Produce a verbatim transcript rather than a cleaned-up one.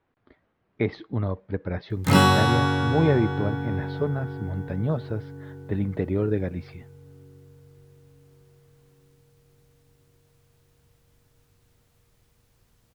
Es una preparación culinaria muy habitual en las zonas montañosas del interior de Galicia.